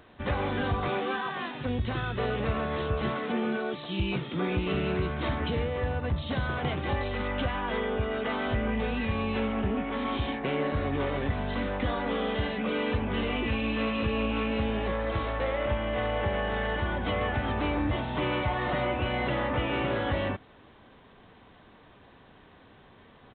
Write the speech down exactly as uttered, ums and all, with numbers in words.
Don't know why, sometimes it hurts just to know she breathes. Yeah, but Johnny, she's got what I need. Yeah, but she's gonna let me bleed. Yeah, I'll just be messianic and I'll be